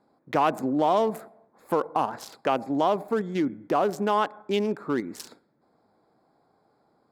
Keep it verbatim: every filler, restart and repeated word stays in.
God's love for us, God's love for you does not increase